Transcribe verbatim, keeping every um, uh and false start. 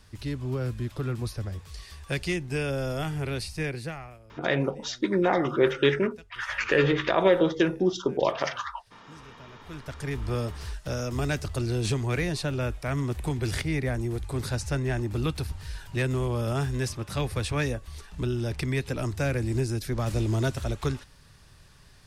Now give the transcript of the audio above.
كيف وبكل المستمعين. أكيد رشتير رجع. Einen rostigen Nagel getreten, der sich dabei durch den Fuß gebohrt hat. كل تقريب مناطق الجمهورية إن شاء الله تعم تكون بالخير يعني وتكون خاصة يعني باللطف لأنه الناس متخوفة شوية من كمية الأمطار اللي نزلت في بعض المناطق على كل